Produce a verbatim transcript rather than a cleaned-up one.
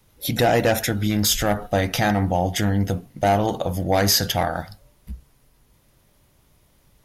He died after being struck by a cannonball during the Battle of Wai Satara.